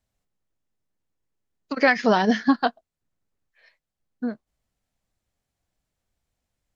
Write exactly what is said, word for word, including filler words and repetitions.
都站出来的。嗯